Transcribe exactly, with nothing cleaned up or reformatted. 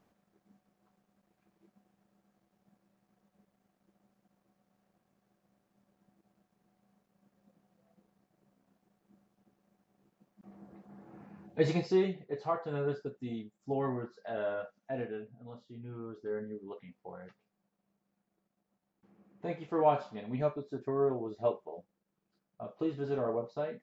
As you can see, it's hard to notice that the floor was uh, edited unless you knew it was there and you were looking for it. Thank you for watching, and we hope this tutorial was helpful. Uh, please visit our website